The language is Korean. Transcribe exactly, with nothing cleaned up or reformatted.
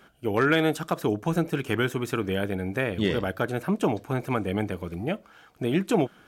원래는 차값의 오 퍼센트를 개별 소비세로 내야 되는데 예. 올해 말까지는 삼 점 오 퍼센트만 내면 되거든요. 근데 일 점 오